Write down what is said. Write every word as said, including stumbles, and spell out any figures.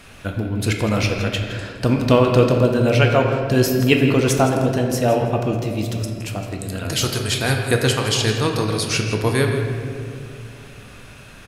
Jak mógłbym coś ponarzekać, to, to, to, to będę narzekał. To jest niewykorzystany potencjał Apple T V czwartej generacji. Też o tym myślałem. Ja też mam jeszcze jedno, to od razu szybko powiem.